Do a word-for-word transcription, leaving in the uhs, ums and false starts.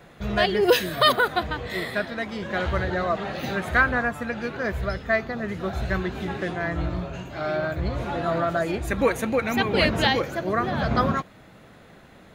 Malu. Eh, satu lagi kalau kau nak jawab. Sekarang dah rasa lega ke? Sebab Kai kan ada gosipkan bercinta dengan uh, ni dengan orang lain. Sebut, sebut nama. Siapa pula? Sebut. Orang tak tahu nama.